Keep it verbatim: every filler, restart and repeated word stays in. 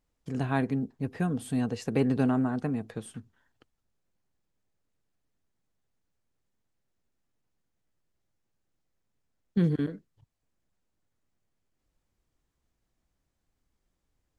şekilde her gün yapıyor musun ya da işte belli dönemlerde mi yapıyorsun? Hı hı.